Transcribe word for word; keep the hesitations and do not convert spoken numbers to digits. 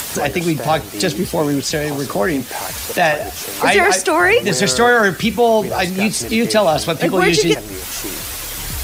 I think we talked just before we started recording that. Is I, there a story? I, is there a story or people? I, you, you tell us what people like, usually.